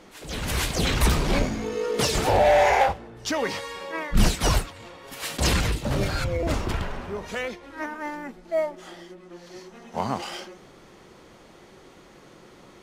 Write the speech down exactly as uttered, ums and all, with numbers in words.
Chewie! You okay? Wow.